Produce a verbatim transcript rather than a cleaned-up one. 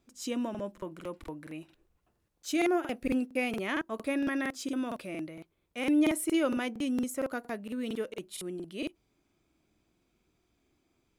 chiemo mopogore opogore. Chiemo e piny Kenya ok en mana chiemo kende. En nyasi ma ji nyiso kaka giwinjo e chunygi.